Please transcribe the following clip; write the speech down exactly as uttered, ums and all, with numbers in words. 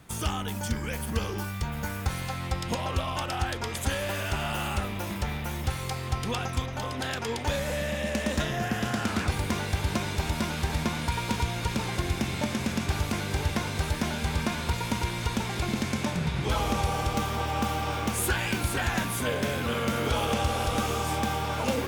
starting to explode. Oh Lord, I was there. I could never win. Whoa, saints and sinners.